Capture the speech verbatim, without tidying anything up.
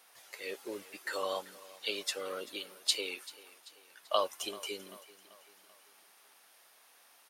okay, would become editor-in-chief of Tintin.